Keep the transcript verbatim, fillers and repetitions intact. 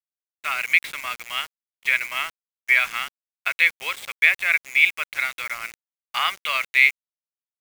ਧਾਰਮਿਕ ਸਮਾਗਮਾਂ, ਜਨਮਾਂ, ਵਿਆਹਾਂ ਅਤੇ ਹੋਰ ਸੱਭਿਆਚਾਰਕ ਮੀਲ ਪੱਥਰਾਂ ਦੌਰਾਨ ਆਮ ਤੌਰ 'ਤੇ